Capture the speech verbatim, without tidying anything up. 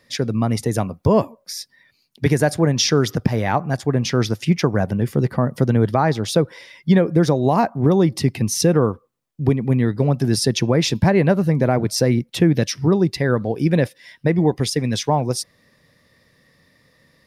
sure the money stays on the books, because that's what ensures the payout and that's what ensures the future revenue for the current, for the new advisor. So, you know, there's a lot really to consider when, when you're going through this situation. Patty, another thing that I would say too, that's really terrible, even if maybe we're perceiving this wrong, let's